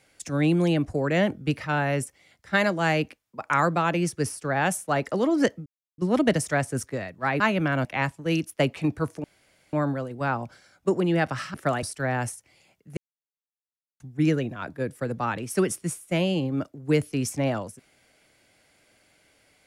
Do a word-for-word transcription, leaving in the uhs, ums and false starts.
extremely important because kind of like our bodies with stress, like a little bit, a little bit of stress is good, right? High amount of athletes, they can perform really well. But when you have a high for like stress, it's really not good for the body. So it's the same with these snails.